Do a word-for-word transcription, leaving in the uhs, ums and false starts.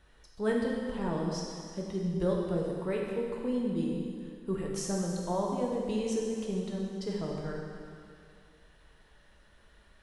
Splendid palace had been built by the grateful queen bee, who had summoned all the other bees in the kingdom to help her.